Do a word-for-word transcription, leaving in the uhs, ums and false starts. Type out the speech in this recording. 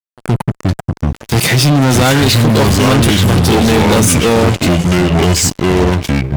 Da kann ich Ihnen nur sagen, ich gucke auch so manchmal so, nee, das, äh, nee, das, äh,